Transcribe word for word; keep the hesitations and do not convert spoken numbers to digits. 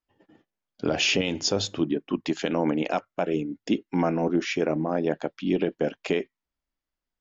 La scienza studia tutti i fenomeni apparenti, ma non riuscirà mai a capire perché.